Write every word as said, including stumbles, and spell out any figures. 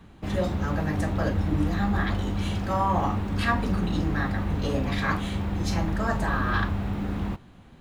เครือของเรากำลังจะเปิดพูลวิลล่าใหม่ก็ถ้าเป็นคุณอิงมากับคุณเอนะคะดิฉันก็จะ